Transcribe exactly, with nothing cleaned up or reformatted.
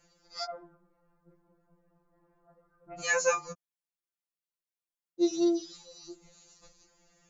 Меня зовут